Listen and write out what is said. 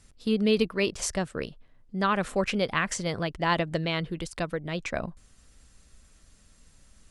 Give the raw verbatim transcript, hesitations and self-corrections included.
He had made a great discovery, not a fortunate accident like that of the man who discovered nitro.